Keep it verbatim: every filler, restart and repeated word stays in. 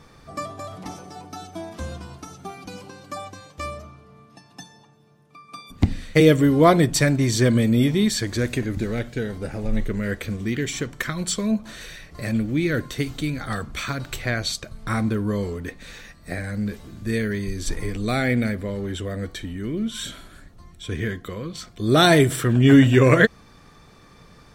Hey everyone, it's Andy Zemenidis, Executive Director of the Hellenic American Leadership Council, and we are taking our podcast on the road. And there is a line I've always wanted to use, so here it goes. Live from New York.